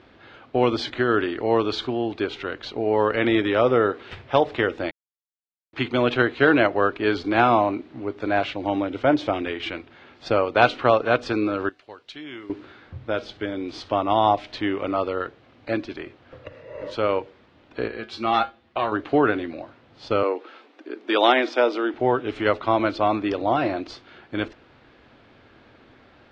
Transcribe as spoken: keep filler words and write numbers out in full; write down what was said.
or the security, or the school districts, or any of the other healthcare things. Peak Military Care Network is now with the National Homeland Defense Foundation. So that's probably that's in the report too. That's been spun off to another entity. So it's not our report anymore. So the Alliance has a report. If you have comments on the Alliance, and if